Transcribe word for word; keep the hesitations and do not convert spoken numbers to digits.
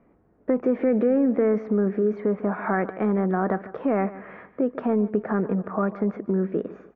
But if you're doing these movies with your heart and a lot of care, they can become important movies.